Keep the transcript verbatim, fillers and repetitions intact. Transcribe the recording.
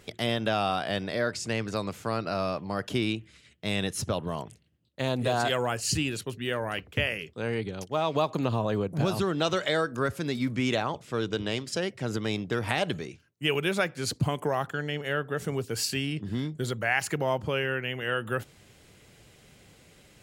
and uh, and Eric's name is on the front uh, marquee, and it's spelled wrong. And yeah, it's uh, E R I C. It's supposed to be E R I K. There you go. Well, welcome to Hollywood, pal. Was there another Eric Griffin that you beat out for the namesake? Because, I mean, there had to be. Yeah, well, there's like this punk rocker named Eric Griffin with a C. Mm-hmm. There's a basketball player named Eric Griffin.